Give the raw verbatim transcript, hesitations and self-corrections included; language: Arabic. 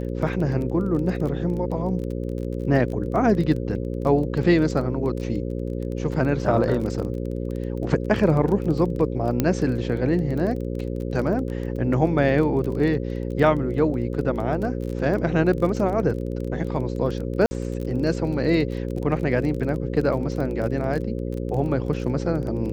فاحنا هنقول له ان احنا رايحين مطعم ناكل عادي جدا، او كافيه مثلا هنقعد فيه، شوف هنرسى على ايه تمام. مثلا. وفي الاخر هنروح نظبط مع الناس اللي شغالين هناك، تمام، ان هم يقعدوا ايه، يعملوا يوي كده معانا، فاهم؟ احنا هنبقى مثلا عدد رايحين خمستاشر، بس الناس هم ايه، نكون احنا قاعدين بناكل كده او مثلا قاعدين عادي، وهم يخشوا مثلا هن...